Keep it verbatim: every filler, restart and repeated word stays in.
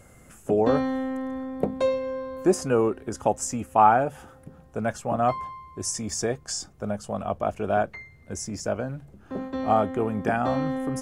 four. This note is called C five. The next one up is C six. The next one up after that is C seven. Uh, going down from